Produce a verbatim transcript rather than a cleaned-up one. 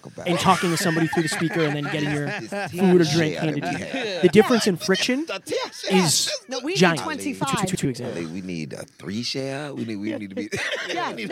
about. And talking to somebody through the speaker and then getting your food or drink handed to you. The difference in friction is no, we giant. Need twenty-five. Two, two, two examples. We need a three share. We need. We need to be. Yeah.